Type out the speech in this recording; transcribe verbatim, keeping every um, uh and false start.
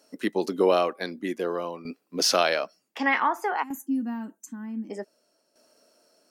people to go out and be their own messiah. Can I also ask you about time? Is a